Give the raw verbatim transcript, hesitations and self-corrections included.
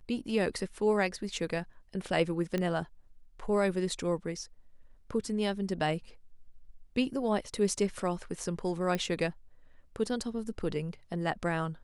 Beat the yolks of four eggs with sugar and flavour with vanilla. Pour over the strawberries. Put in the oven to bake. Beat the whites to a stiff froth with some pulverised sugar. Put on top of the pudding and let brown.